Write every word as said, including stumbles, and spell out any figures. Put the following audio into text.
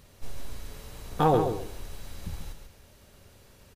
Au!